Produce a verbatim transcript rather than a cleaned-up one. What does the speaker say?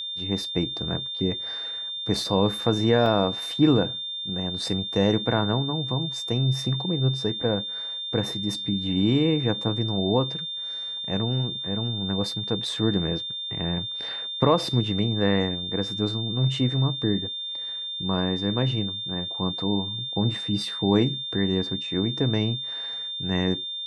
de respeito, né? Porque o pessoal fazia fila, né, no cemitério para não, não, vamos, tem cinco minutos aí para para se despedir, já tá vindo outro. Era um, era um negócio muito absurdo mesmo. É, próximo de mim, né? Graças a Deus não, não tive uma perda. Mas eu imagino, né? Quanto, quão difícil foi perder seu tio e também, né?